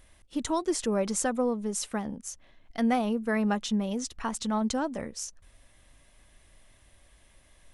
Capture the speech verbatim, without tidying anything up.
He told the story to several of his friends, and they, very much amazed, passed it on to others.